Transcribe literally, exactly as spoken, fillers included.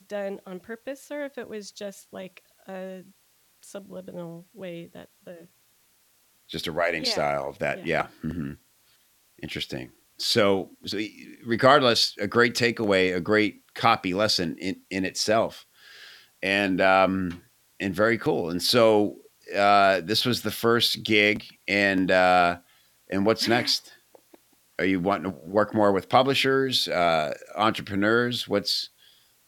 done on purpose, or if it was just like a subliminal way that the just a writing yeah. style of that. Yeah. yeah. Mm-hmm. Interesting. So, so regardless, a great takeaway, a great copy lesson in, in itself, and, um, and very cool. And so, uh, this was the first gig, and, uh, and what's next? Are you wanting to work more with publishers, uh, entrepreneurs? What's,